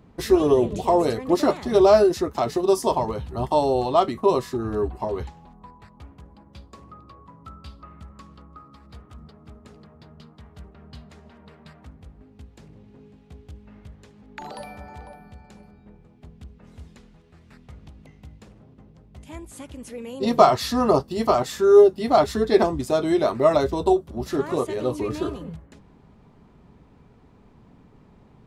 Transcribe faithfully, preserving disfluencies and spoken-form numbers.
是五号位，不是这个莱恩是卡师傅的四号位，然后拉比克是五号位。敌法师呢？敌法师，敌法师这场比赛对于两边来说都不是特别的合适。